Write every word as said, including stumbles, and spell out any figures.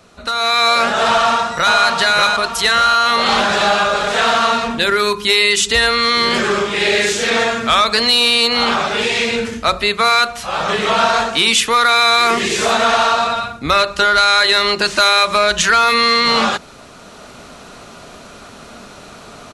Prajapatyam Nirupyeshtim Agnin Apivat Ishvara Matarayam Tata Vajram